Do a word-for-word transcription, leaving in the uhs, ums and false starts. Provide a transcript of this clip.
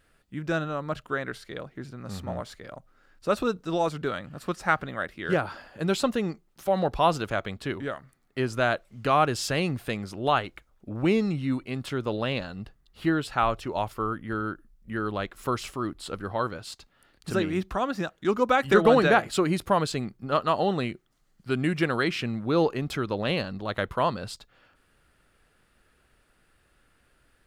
You've done it on a much grander scale. Here's it in a mm-hmm. smaller scale. So that's what the laws are doing. That's what's happening right here. Yeah, and there's something far more positive happening too. Yeah. Is that God is saying things like, when you enter the land, here's how to offer your your like first fruits of your harvest. He's like me. He's promising that you'll go back there. You're going one day. back. So he's promising not not only the new generation will enter the land like I promised,